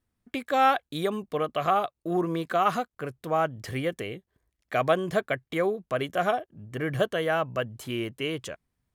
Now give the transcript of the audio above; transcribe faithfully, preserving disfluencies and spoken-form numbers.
शाटिका इयं पुरतः ऊर्मिकाः कृत्वा ध्रियते, कबन्धकट्यौ परितः दृढतया बध्येते च।